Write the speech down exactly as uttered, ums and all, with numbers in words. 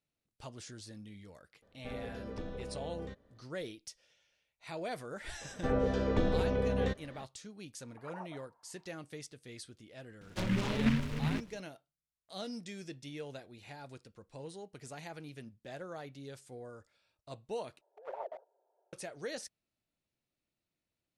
publishers in New York, and it's all great. However, I'm gonna, in about two weeks, I'm gonna go to New York, sit down face to face with the editor, and I'm gonna undo the deal that we have with the proposal because I have an even better idea for a book. What's at risk